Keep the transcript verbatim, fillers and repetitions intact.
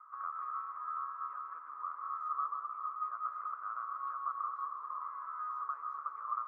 Kafir. Yang kedua, selalu mengikuti atas kebenaran ucapan Rasulullah, selain sebagai orang